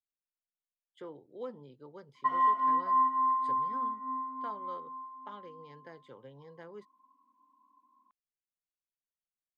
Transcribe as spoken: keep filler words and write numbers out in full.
就问你一个问题，就说台湾怎么样到了八零年代、九零年代，为